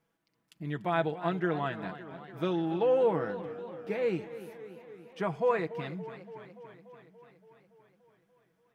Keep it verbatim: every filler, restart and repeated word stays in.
In your Bible, underline that. The Lord gave Jehoiakim